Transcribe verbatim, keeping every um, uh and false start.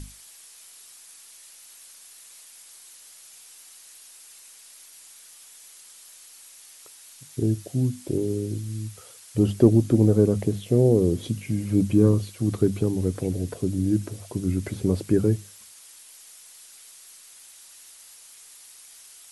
Écoute, euh, ben, je te retournerai la question. Euh, si tu veux bien, si tu voudrais bien me répondre en premier pour que je puisse m'inspirer.